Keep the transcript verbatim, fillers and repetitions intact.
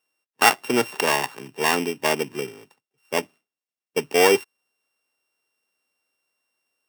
Wrapped in a scarf and blinded by the blizzard, the, the boy